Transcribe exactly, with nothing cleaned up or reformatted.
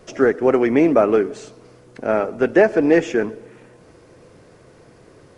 strict. What do we mean by loose? Uh, the definition